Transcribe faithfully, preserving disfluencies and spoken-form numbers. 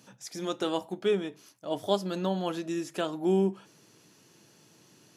Excuse-moi de t'avoir coupé, mais en France, maintenant, manger des escargots,